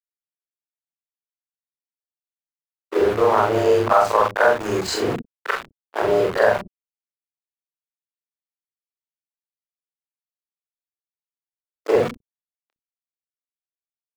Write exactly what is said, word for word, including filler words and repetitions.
এবং আমি এই পাসওয়ার্ডটা দিয়েছি, আমি এটা